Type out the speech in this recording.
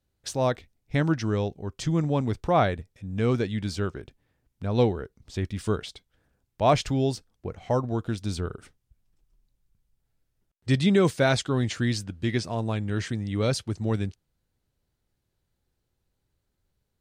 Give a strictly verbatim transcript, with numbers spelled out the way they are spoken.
Lock, hammer drill, or two in one with pride, and know that you deserve it. Now lower it. Safety first. Bosch Tools, what hard workers deserve. Did you know Fast Growing Trees is the biggest online nursery in the U S with more than